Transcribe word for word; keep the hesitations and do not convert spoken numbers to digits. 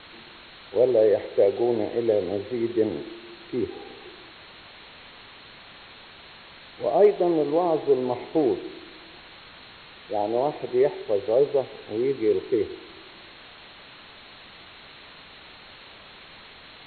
ولا يحتاجون إلى مزيد فيه. وأيضا الوعظ المحفوظ، يعني واحد يحفظ عظة ويجي يلقيها.